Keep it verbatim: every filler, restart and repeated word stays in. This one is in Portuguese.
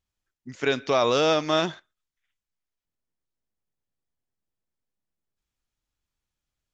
Enfrentou a lama.